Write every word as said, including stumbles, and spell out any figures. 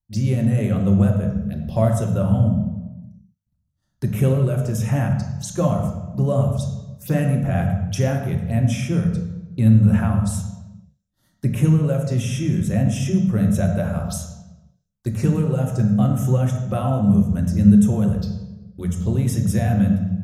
D N A on the weapon and parts of the home. The killer left his hat, scarf, gloves, fanny pack, jacket, and shirt in the house. The killer left his shoes and shoe prints at the house. The killer left an unflushed bowel movement in the toilet, which police examined